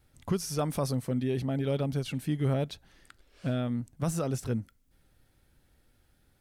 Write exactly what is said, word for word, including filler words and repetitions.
Kurze Zusammenfassung von dir. Ich meine, die Leute haben es jetzt schon viel gehört. Ähm, was ist alles drin?